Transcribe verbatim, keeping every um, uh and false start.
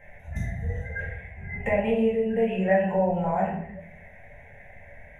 தனியிருந்த இளங்கோமான்